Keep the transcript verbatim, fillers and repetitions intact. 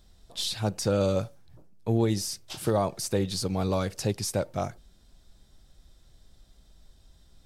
Had to always, throughout stages of my life, take a step back